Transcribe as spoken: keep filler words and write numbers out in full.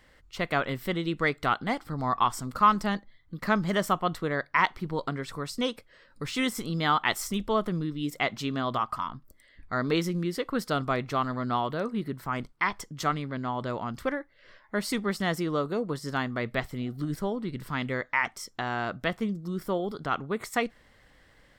Check out infinity break dot net for more awesome content, and come hit us up on Twitter at people underscore snake, or shoot us an email at sneepleatthemovies at gmail dot com. Our amazing music was done by Johnny Ronaldo, who you can find at Johnny Ronaldo on Twitter. Our super snazzy logo was designed by Bethany Luthold. You can find her at uh, bethany luthold dot wixsite.